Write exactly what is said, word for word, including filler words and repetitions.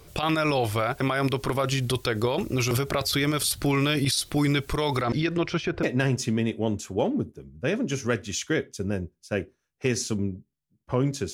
panelowe mają doprowadzić do tego, że wypracujemy wspólny i spójny program i jednocześnie te ninety minute one to one with them. They haven't just read your script and then say here's some pointers